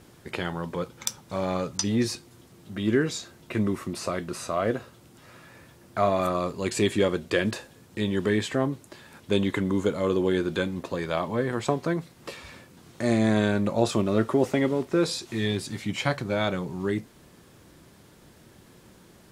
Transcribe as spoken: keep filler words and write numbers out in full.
the camera, but uh, these beaters can move from side to side. Uh, like say if you have a dent in your bass drum, then you can move it out of the way of the dent and play that way or something. And also another cool thing about this is if you check that out right